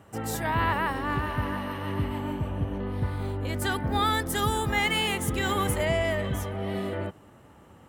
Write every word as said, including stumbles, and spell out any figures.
Try. It took one too many excuses.